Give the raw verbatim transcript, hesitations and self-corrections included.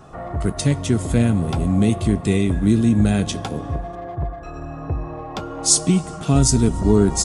Protect your family and make your day really magical. Speak positive words